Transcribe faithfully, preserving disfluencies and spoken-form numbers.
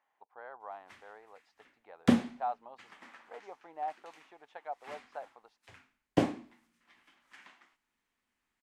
Prayer, Brian Ferry, let's stick together. Cosmosis, Radio Free Nashville. Be sure to check out the website for the